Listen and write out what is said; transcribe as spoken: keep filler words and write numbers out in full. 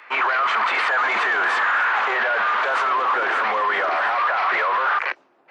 Eight rounds from T seventy-twos. It uh, doesn't look good from where we are. How copy? Over.